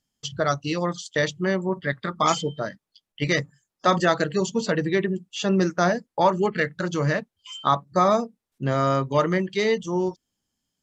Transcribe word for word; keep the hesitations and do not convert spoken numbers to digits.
कराती है और उस टेस्ट में वो ट्रैक्टर पास होता है, ठीक है, तब जाकर के उसको सर्टिफिकेशन मिलता है और वो ट्रैक्टर जो है आपका गवर्नमेंट के जो